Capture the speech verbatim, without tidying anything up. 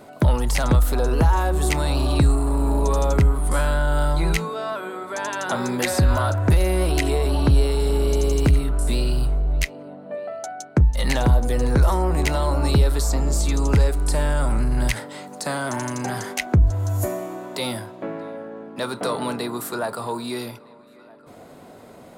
Only time I feel alive is when you are around. You are around. I'm missing my baby, and I've been lonely, lonely ever since you left town, town. Damn, never thought one day would feel like a whole year.